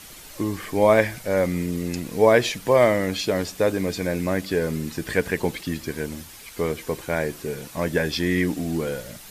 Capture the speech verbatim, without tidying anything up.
Ouf, ouais. Euh, ouais, je suis pas un, je suis à un stade émotionnellement que euh, c'est très très compliqué, je dirais. Là. Je suis pas, je suis pas prêt à être euh, engagé ou euh,